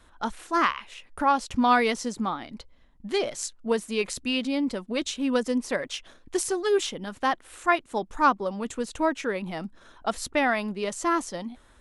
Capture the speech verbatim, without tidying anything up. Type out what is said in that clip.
A flash crossed Marius's mind. This was the expedient of which he was in search, the solution of that frightful problem which was torturing him, of sparing the assassin.